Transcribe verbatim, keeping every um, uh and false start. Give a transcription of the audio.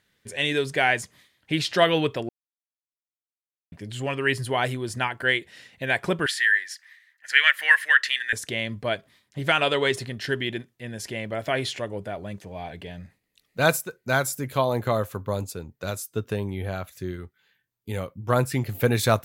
any of those guys. He struggled with the It's one of the reasons why he was not great in that Clippers series. So he went four fourteen in this game, but he found other ways to contribute in, in this game. But I thought he struggled with that length a lot again. That's the, that's the calling card for Brunson. That's the thing you have to, you know, Brunson can finish out